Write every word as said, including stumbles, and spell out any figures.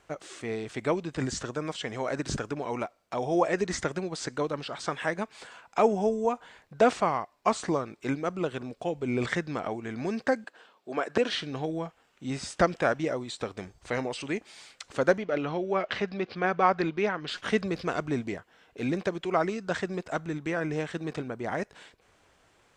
في في جودة الاستخدام نفسه، يعني هو قادر يستخدمه او لا، او هو قادر يستخدمه بس الجودة مش احسن حاجة، او هو دفع اصلا المبلغ المقابل للخدمة او للمنتج وما قدرش ان هو يستمتع بيه او يستخدمه. فاهم اقصد ايه؟ فده بيبقى اللي هو خدمة ما بعد البيع، مش خدمة ما قبل البيع. اللي انت بتقول عليه ده خدمة قبل البيع، اللي هي خدمة المبيعات.